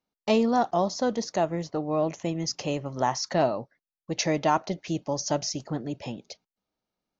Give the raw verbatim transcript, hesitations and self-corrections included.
Ayla also discovers the world-famous cave of Lascaux, which her adopted people subsequently paint.